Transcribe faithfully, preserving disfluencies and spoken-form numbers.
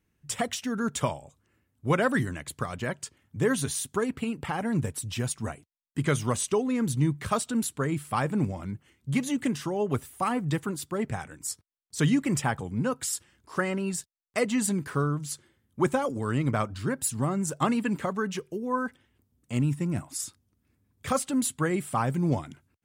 Textured or tall, whatever your next project, there's a spray paint pattern that's just right. Because Rust-Oleum's new Custom Spray five in one gives you control with five different spray patterns. So you can tackle nooks, crannies, edges, and curves without worrying about drips, runs, uneven coverage, or anything else. Custom Spray five in one.